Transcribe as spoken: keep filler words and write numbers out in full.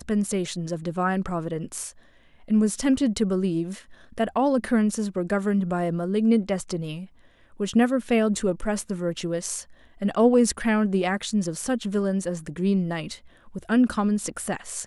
dispensations of divine providence, and was tempted to believe that all occurrences were governed by a malignant destiny, which never failed to oppress the virtuous, and always crowned the actions of such villains as the Green Knight with uncommon success.